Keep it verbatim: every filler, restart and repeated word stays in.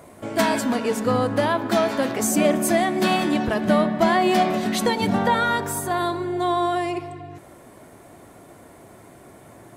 Мы из года в год, только сердце мне не про то поет, что не так со мной.